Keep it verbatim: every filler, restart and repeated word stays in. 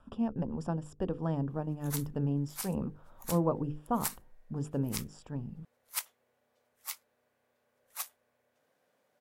encampment was on a spit of land running out into the main stream, or what we thought was the main stream.